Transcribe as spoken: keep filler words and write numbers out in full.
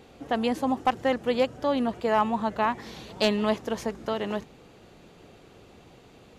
También somos parte del proyecto y nos quedamos acá en nuestro sector, en nuestro